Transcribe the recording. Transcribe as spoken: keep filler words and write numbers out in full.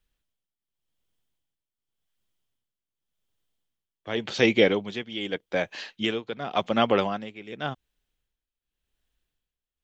भाई सही कह रहे हो, मुझे भी यही लगता है। ये लोग ना अपना बढ़वाने के लिए ना